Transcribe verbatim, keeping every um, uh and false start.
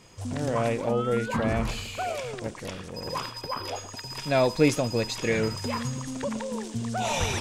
Alright, already trash. Okay, world. No, please don't glitch through.